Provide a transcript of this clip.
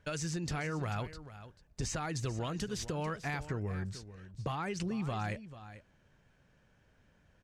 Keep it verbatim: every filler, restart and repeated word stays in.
does his entire route, decides to run to the store afterwards, buys Levi